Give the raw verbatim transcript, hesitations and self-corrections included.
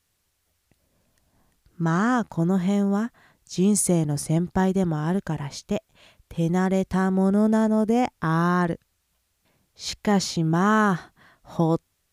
まあこの辺は人生の先輩でもあるからして手慣れたものなのである。しかしまあほっ